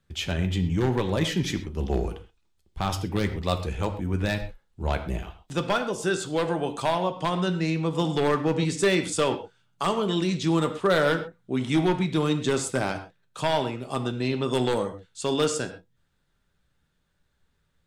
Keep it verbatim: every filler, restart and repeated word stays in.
a change in your relationship with the Lord. Pastor Greg would love to help you with that right now. The Bible says whoever will call upon the name of the Lord will be saved. So I want to lead you in a prayer where you will be doing just that, calling on the name of the Lord. So listen.